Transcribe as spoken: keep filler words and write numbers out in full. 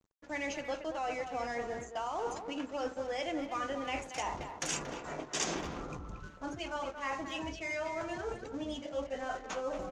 The printer should look with all your toners installed. We can close the lid and move on to the next step. Once we have all the packaging material removed, we need to open up both